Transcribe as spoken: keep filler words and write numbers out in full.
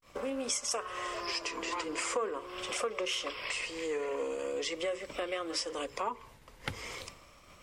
Oui, oui, c'est ça. J'étais, j'étais une folle, hein. J'étais une folle de chien. Puis euh, j'ai bien vu que ma mère ne céderait pas.